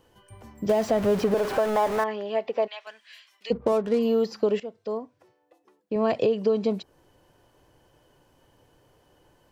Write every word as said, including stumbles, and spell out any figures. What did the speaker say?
जास्त आठवायची गरज पडणार नाही. ह्या ठिकाणी आपण दूध पावडर यूज करू शकतो किंवा एक दोन चमचे